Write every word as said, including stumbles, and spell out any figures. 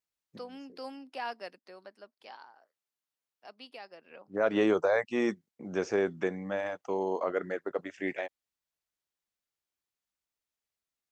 तुम जैसे तुम क्या करते हो, मतलब क्या अभी क्या कर रहे हो? यार यही होता है कि जैसे दिन में तो अगर मेरे पे कभी फ्री टाइम